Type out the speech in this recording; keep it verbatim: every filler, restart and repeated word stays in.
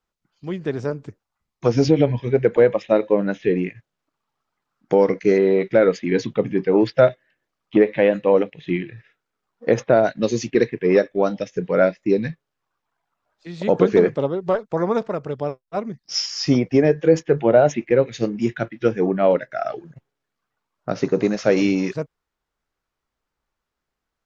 Muy interesante. Pues eso es lo mejor que te puede pasar con una serie. Porque, claro, si ves un capítulo y te gusta, quieres que hayan todos los posibles. Esta, no sé si quieres que te diga cuántas temporadas tiene Sí, sí, o cuéntame prefieres. para ver, va- por lo menos para prepararme. Sí, tiene tres temporadas y creo que son diez capítulos de una hora cada uno. Así que tienes O ahí sea,